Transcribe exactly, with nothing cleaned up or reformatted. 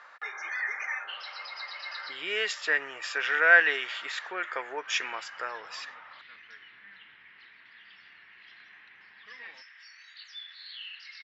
Есть они, сожрали их, и сколько в общем осталось?